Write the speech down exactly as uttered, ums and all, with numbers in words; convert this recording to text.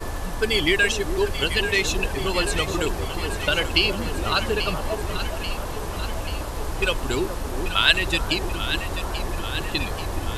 company leadership కు presentation ఇవ్వవలసినప్పుడు తన team నాసిరకం మేనేజర్ కి మేనేజర్ కి